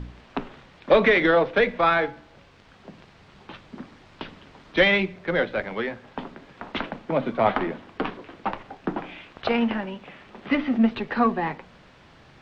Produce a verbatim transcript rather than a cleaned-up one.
Okay, girls, take five. Janie, come here a second, will you? He wants to talk to you. Jane, honey, this is Mister Kovac.